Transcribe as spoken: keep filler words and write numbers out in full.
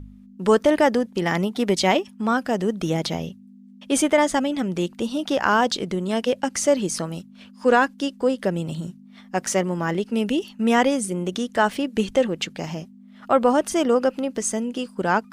बोतल का दूध पिलाने की बजाय माँ का दूध दिया जाए। इसी तरह सामीन, हम देखते हैं कि आज दुनिया के अक्सर हिस्सों में खुराक की कोई कमी नहीं। अक्सर ममालिक में भी म्यारे ज़िंदगी काफ़ी बेहतर हो चुका है और बहुत से लोग अपनी पसंद की खुराक